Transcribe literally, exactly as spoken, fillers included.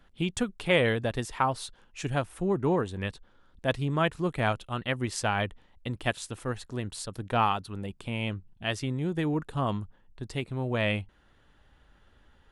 He took care that his house should have four doors in it, that he might look out on every side and catch the first glimpse of the gods when they came, as he knew they would come to take him away.